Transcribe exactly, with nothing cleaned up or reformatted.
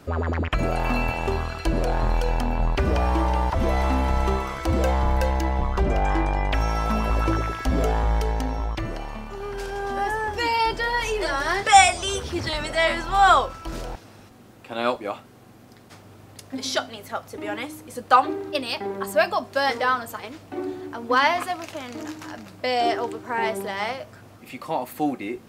Can I help you? The shop needs help, to be honest. It's a dump. In it, I swear it got burnt down or something. And why is everything a bit overpriced, like? If you can't afford it,